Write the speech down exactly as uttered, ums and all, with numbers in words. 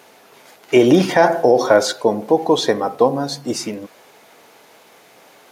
Elija hojas con pocos hematomas y sin